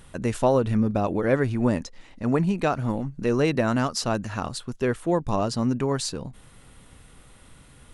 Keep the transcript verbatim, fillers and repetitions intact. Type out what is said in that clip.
They followed him about wherever he went, and when he got home, they lay down outside the house with their forepaws on the door sill.